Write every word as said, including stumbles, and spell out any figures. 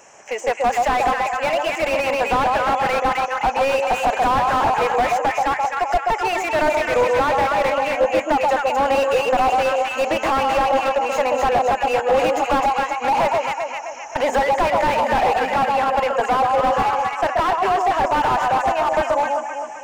फिर से फंस जाएगा, यानी कि फिर इन्हें इंतजार करना पड़ेगा अगले सरकार का अगले वर्ष तक। तो कब तक ये इसी तरह से बेरोजगार बैठे रहेंगे, वो भी तब जब इन्होंने एक तरह से ये भी ठान लिया कि जो कमीशन इनका लगा किया वो ही चुका है, महज रिजल्ट का इनका इनका यहाँ पर इंतजार हो रहा है। सरकार की ओर से हर बार आश्वासन यहाँ पर